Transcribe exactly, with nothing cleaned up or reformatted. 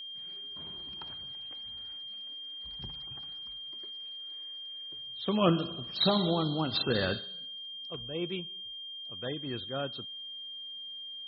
Someone, someone once said, a baby, a baby is God's